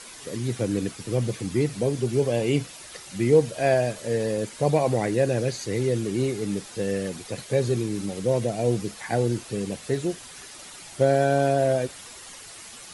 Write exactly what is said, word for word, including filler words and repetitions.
الأليفة من اللي بتتربى في البيت برضه بيبقى إيه بيبقى آه طبقة معينة بس هي اللي إيه اللي بتختزل الموضوع ده أو بتحاول تنفذه. ف